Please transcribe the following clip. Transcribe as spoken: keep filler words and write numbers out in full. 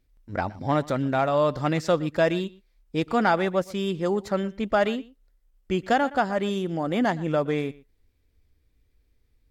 ବ୍ରାହ୍ମଣ ଚଣ୍ଡାଳ ଧନେଶ ଭିକାରୀ ଏକ ନାବେ ବସି ହେଉଛନ୍ତି ପାରି, ପିକାର କାହାରି ମନେ ନାହିଁ ଲବେ।